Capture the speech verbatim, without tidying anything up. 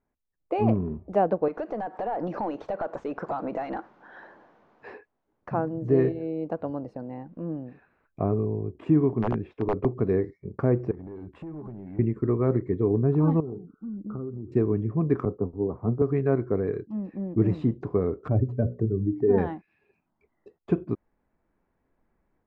で、うん。じゃあどこ行くってなったら日本行きたかったし行くかみたいな感で、じだと思うんですよね。うん。あの、中国の人がどっかで帰ってたけど、中国にユニクロがあるけど、同じもはい。のをうんうん。買うにしても日本で買った方が半額になるからうんうんうん。嬉しいとか書いてあったのを見て、はい。ちょっと